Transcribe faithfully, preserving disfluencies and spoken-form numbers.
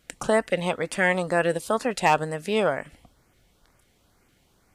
the clip and hit return and go to the filter tab in the viewer.